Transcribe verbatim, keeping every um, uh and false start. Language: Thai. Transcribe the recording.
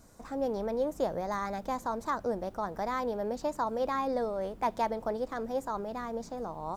ทำอย่างนี้มันยิ่งเสียเวลานะแกซ้อมฉากอื่นไปก่อนก็ได้นี่มันไม่ใช่ซ้อมไม่ได้เลยแต่แกเป็นคนที่ทำให้ซ้อมไม่ได้ไม่ใช่หรอ